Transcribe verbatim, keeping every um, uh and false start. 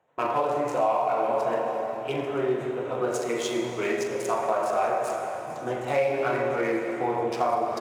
My policies are, I want to improve the publicity of student routes at satellite sites, to maintain and improve affordable travel